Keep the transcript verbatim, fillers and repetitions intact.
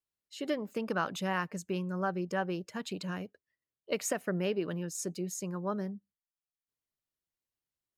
She didn't think about Jack as being the lovey-dovey, touchy type, except for maybe when he was seducing a woman.